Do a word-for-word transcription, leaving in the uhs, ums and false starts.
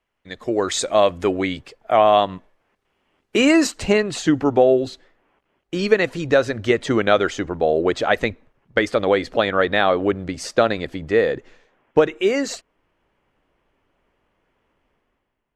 in the course of the week. Um, is ten Super Bowls, even if he doesn't get to another Super Bowl, which I think based on the way he's playing right now, it wouldn't be stunning if he did, but is